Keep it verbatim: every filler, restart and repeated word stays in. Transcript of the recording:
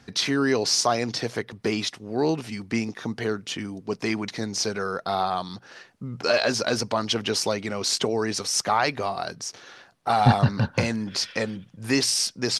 material scientific-based worldview being compared to what they would consider um, as as a bunch of just like, you know, stories of sky gods. Um, and and this this